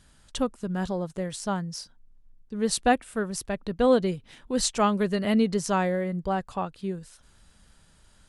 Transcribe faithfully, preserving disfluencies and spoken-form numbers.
took the mettle of their sons. The respect for respectability was stronger than any desire in Black Hawk youth.